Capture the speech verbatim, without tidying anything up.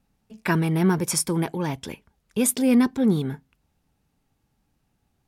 kamenem, aby cestou neulétli. Jestli je naplním.